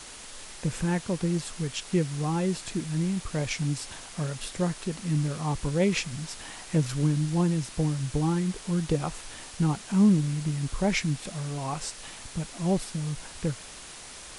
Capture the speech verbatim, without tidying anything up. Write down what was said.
The faculties which give rise to any impressions are obstructed in their operations, as when one is born blind or deaf, not only the impressions are lost, but also their